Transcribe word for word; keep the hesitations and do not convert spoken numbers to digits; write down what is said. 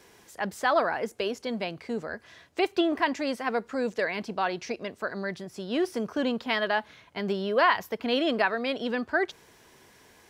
AbCellera is based in Vancouver. fifteen countries have approved their antibody treatment for emergency use, including Canada and the U S. The Canadian government even purchased